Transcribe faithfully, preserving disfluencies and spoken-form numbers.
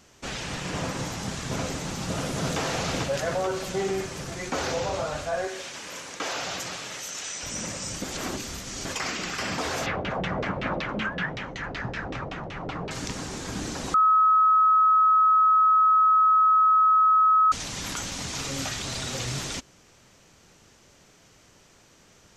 Tenemos mil litros de agua para echar el...